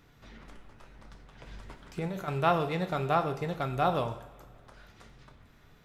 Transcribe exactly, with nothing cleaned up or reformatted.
Tiene candado, tiene candado, tiene candado.